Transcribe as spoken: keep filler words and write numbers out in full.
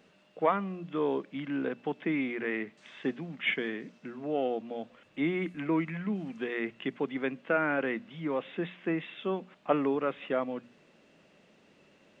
Quando il potere seduce l'uomo e lo illude che può diventare Dio a se stesso, allora siamo